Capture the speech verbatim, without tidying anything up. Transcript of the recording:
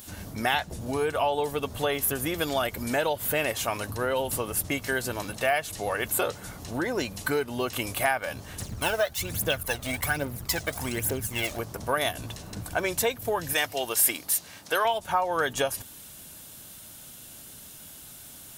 matte wood all over the place. There's even like metal finish on the grills of the speakers and on the dashboard. It's a really good looking cabin. None of that cheap stuff that you kind of typically associate with the brand. I mean, take for example the seats. They're all power adjustable.